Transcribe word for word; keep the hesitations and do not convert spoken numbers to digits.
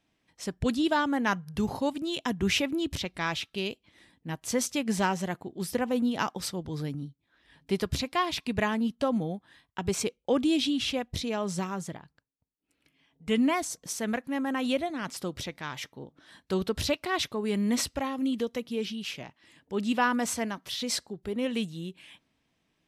se podíváme na duchovní a duševní překážky na cestě k zázraku uzdravení a osvobození. Tyto překážky brání tomu, aby si od Ježíše přijal zázrak. Dnes se mrkneme na jedenáctou překážku. Touto překážkou je nesprávný dotek Ježíše. Podíváme se na tři skupiny lidí,